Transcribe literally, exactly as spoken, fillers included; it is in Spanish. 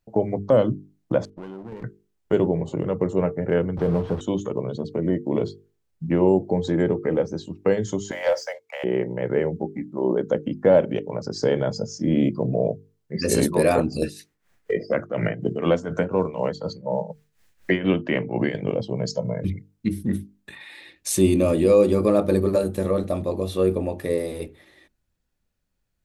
como tal, las puedo ver, pero como soy una persona que realmente no se asusta con esas películas, yo considero que las de suspenso sí hacen que me dé un poquito de taquicardia con las escenas así como misteriosas. Desesperantes. Exactamente, pero las de terror no, esas no pierdo el tiempo viéndolas, honestamente. Sí, no, yo, yo con la película de terror tampoco soy como que